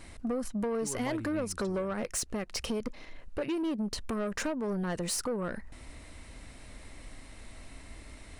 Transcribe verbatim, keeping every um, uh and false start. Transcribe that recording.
Both boys and girls galore, I expect, kid, but you needn't borrow trouble in either score.